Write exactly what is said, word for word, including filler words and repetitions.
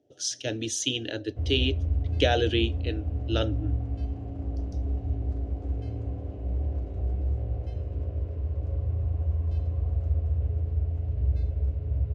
can be seen at the Tate Gallery in London.